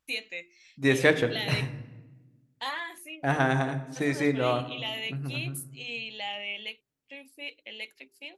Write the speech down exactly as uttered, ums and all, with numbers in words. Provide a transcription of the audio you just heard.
siete. dieciocho. La de Ah, sí, Ajá, ajá. más o Sí, menos sí, por ahí. Y no. la de Ujú, Kids ujú. y la de Electric, Fe- Electric Field.